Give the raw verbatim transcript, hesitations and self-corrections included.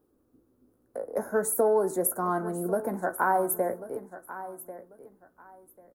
her soul is just gone. When you look in her eyes, there,